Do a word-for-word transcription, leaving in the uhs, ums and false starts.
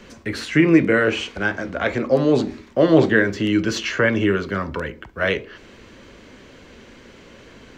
extremely bearish, and I, I can almost almost guarantee you this trend here is going to break, right?